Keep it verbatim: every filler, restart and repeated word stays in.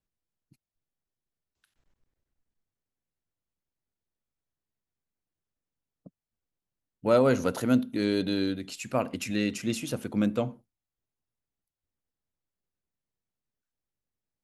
Ouais, ouais, je vois très bien de, de- de qui tu parles. Et tu les, tu les suis, ça fait combien de temps?